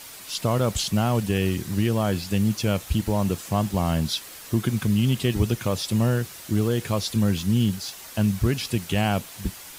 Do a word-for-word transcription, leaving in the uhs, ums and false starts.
Startups nowadays realize they need to have people on the front lines who can communicate with the customer, relay customers' needs, and bridge the gap